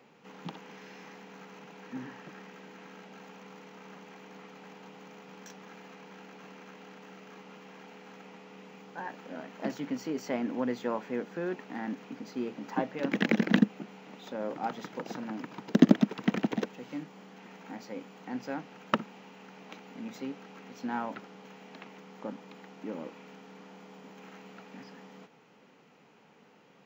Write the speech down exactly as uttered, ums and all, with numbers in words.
Right, as you can see, it's saying what is your favorite food, and you can see you can type here. So I'll just put something chicken. I say enter, and you see it's now got your